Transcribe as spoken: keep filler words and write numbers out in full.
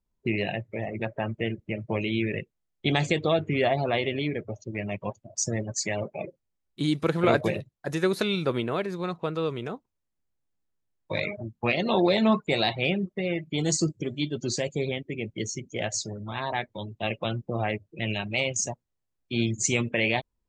actividades, pues hay bastante el tiempo libre. Y más que todo actividades al aire libre, pues que bien la costa hace demasiado calor. Y por ejemplo, ¿a Pero ti, pues, a ti te gusta el dominó? ¿Eres bueno jugando dominó? pues, bueno, bueno, que la gente tiene sus truquitos. Tú sabes que hay gente que empieza y que a sumar, a contar cuántos hay en la mesa y siempre gana.